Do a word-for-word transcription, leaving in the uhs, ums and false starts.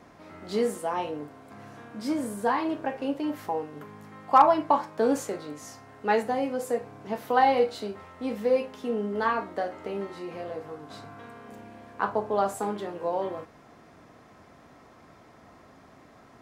Design. Design para quem tem fome. Qual a importância disso? Mas daí você reflete e vê que nada tem de relevante. A população de Angola